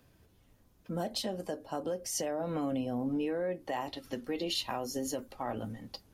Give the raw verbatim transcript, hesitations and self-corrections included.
Much of the public ceremonial mirrored that of the British Houses of Parliament.